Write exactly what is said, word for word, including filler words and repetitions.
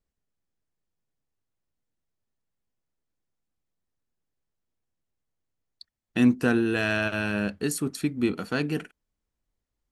انت الاسود فيك بيبقى فاجر.